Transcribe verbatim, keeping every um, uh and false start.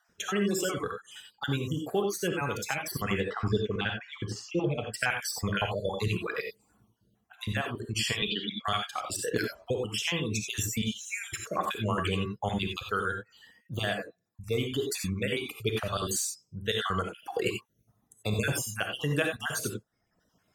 turning this over. I mean, he quotes the amount of tax money that comes in from that, but you would still have a tax on alcohol anyway. I mean, that wouldn't change if you privatized it. What would change is the huge profit margin on the liquor that they get to make because they are monopoly. And that's, I think that, that's the